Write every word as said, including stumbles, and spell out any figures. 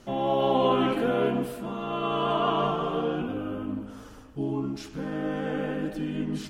Wolken fallen und spät im